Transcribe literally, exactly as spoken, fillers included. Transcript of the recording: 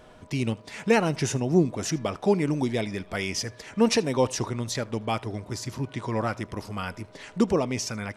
Le arance sono ovunque, sui balconi e lungo i viali del paese. Non c'è negozio che non sia addobbato con questi frutti colorati e profumati. Dopo la messa nella